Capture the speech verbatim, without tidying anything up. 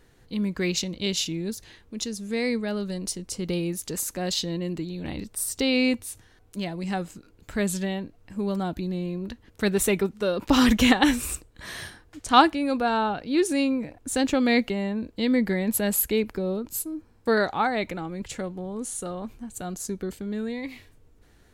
immigration issues, which is very relevant to today's discussion in the United States. Yeah, we have president who will not be named for the sake of the podcast talking about using Central American immigrants as scapegoats for our economic troubles. So that sounds super familiar.